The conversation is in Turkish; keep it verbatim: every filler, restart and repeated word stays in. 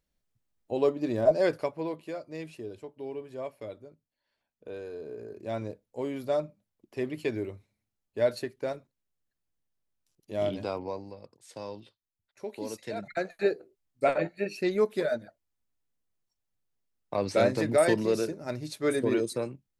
Olabilir yani. Evet, Kapadokya Nevşehir'de. Çok doğru bir cevap verdin. Ee, yani o yüzden tebrik ediyorum. Gerçekten İyi yani daha valla sağ ol. çok Bu arada iyisin ya. tele... Bence bence şey yok yani. Abi sen Bence zaten bu gayet soruları iyisin. Hani hiç böyle bir soruyorsan